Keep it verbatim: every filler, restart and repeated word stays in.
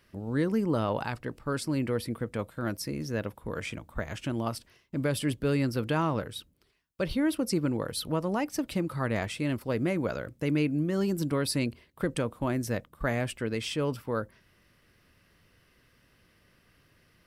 really low after personally endorsing cryptocurrencies that, of course, you know, crashed and lost investors billions of dollars. But here's what's even worse. While the likes of Kim Kardashian and Floyd Mayweather, they made millions endorsing crypto coins that crashed or they shilled for